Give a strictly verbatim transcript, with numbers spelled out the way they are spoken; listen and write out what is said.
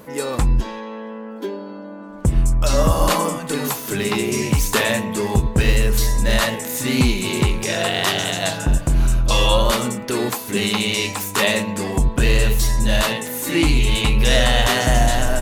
Ja. Und du fliegst, denn du bist ne Ziege. Und du fliegst, denn du bist ne Ziege.